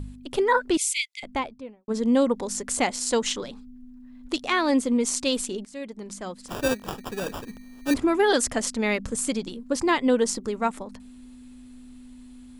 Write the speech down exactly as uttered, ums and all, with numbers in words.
It cannot be said that that dinner was a notable success socially. The Allens and Miss Stacy exerted themselves to fill the situation, and Marilla's customary placidity was not noticeably ruffled.